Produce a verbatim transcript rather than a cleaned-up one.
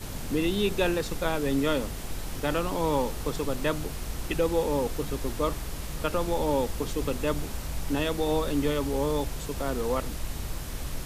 mbiɗa yi galle sukaɓe joyo gadano o ko suka debbo ɗiɗoɓo o ko suka gorko tatoɓo o ko suka debbo nayoɓo o e joyoɓo o ko sukaɓe worɓe